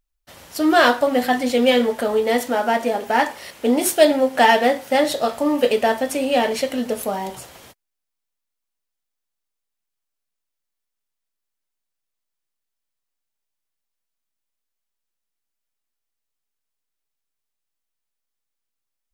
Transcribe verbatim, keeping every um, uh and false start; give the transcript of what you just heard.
ثم أقوم بخلط جميع المكونات مع بعضها البعض. بالنسبة لمكعبات الثلج أقوم بإضافته على شكل دفعات.